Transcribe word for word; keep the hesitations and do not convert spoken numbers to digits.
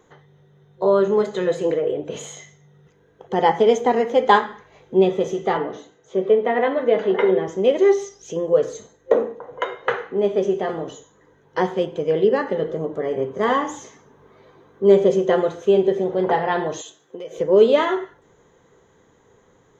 Os muestro los ingredientes. Para hacer esta receta necesitamos setenta gramos de aceitunas negras sin hueso. Necesitamos aceite de oliva, que lo tengo por ahí detrás. Necesitamos ciento cincuenta gramos de cebolla,